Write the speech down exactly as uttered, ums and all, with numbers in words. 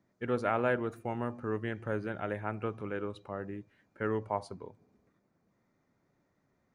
It was allied with former Peruvian President Alejandro Toledo's party, Peru Possible.